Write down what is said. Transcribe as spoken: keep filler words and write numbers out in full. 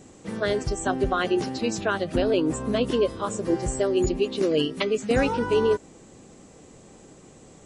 plans to subdivide into two strata dwellings, making it possible to sell individually, and is very convenient.